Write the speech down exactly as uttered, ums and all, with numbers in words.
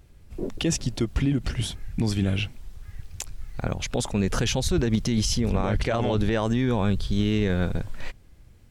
Qu'est-ce qui te plaît le plus dans ce village ? Alors je pense qu'on est très chanceux d'habiter ici. On a un cadre de verdure qui est... Euh...